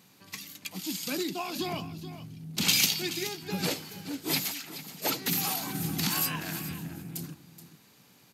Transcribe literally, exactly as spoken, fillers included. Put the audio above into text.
Was ist fertig? Sascha!